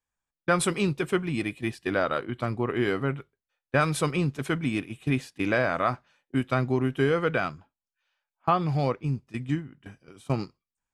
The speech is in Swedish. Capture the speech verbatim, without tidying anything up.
Den som inte förblir i Kristi lära utan går över den som inte förblir i Kristi lära utan går utöver den, han har inte Gud som